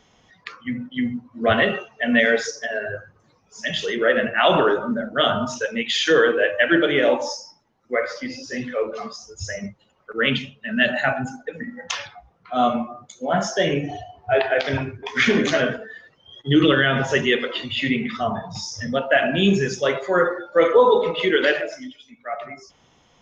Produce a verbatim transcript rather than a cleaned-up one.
you, you run it, and there's uh, essentially, right, an algorithm that runs that makes sure that everybody else who executes the same code comes to the same arrangement, and that happens everywhere. Um, last thing, I, I've been really kind of noodling around this idea of a computing commons, and what that means is, like, for, for a global computer, that has some interesting properties.